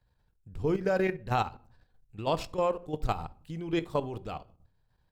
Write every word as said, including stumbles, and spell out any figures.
ঢৈলারের ঢাক, লস্কর কোথা, কিনুরে খবর দাও।